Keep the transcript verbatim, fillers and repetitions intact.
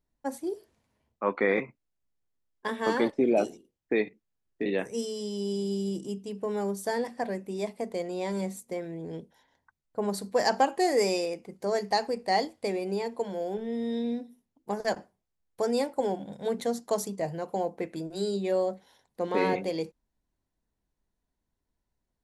así. Ok, ok, Ajá, sí, las, y, sí, sí, ya. y, y tipo me gustaban las carretillas que tenían este, mm, como supue- aparte de, de todo el taco y tal, te venía como un, o sea, ponían como muchas cositas, ¿no? Como pepinillo, tomate, Sí,